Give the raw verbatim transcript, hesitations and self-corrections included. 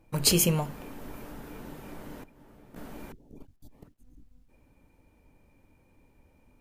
Muchísimo.